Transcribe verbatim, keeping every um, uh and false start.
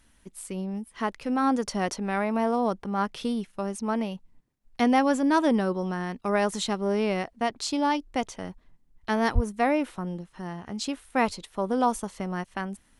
it seems, had commanded her to marry my lord the Marquis for his money, and there was another nobleman, or else a chevalier, that she liked better, and that was very fond of her, and she fretted for the loss of him, I fancy.